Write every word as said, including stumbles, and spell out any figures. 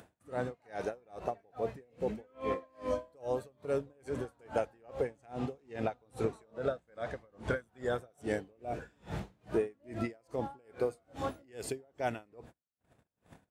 extraño que haya durado tan poco tiempo, porque todos son tres meses de expectativa pensando, y en la construcción de la esfera, que fueron tres días haciéndola, de, de días completos, y eso iba ganando